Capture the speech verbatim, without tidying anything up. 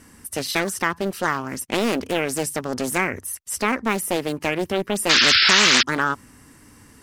to show-stopping flowers and irresistible desserts. Start by saving thirty-three percent with Prime on all